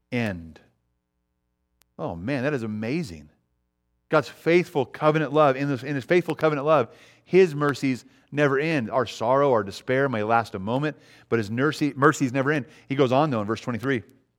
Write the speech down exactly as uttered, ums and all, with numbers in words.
end. Oh man, that is amazing. God's faithful covenant love, in, this, in His faithful covenant love, His mercies never end. Our sorrow, our despair may last a moment, but His mercy, mercies never end. He goes on though in verse twenty-three.